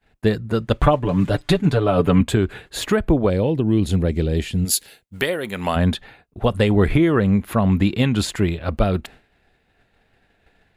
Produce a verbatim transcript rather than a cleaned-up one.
the, the, the problem that didn't allow them to strip away all the rules and regulations, bearing in mind what they were hearing from the industry about